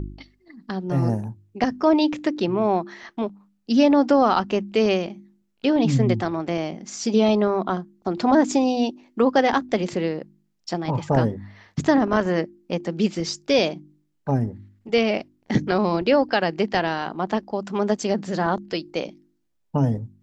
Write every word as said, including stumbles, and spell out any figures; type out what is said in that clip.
あえの、え、学校に行くときも、もう家のドア開けて、寮に住んでたうん。ので、知り合いの、あ、その友達に廊下で会ったりするじゃないあ、ですか。はい。そしたらまず、えっと、ビズして、はい。で、あの、寮から出たら、またこう友達がずらーっといて、はい。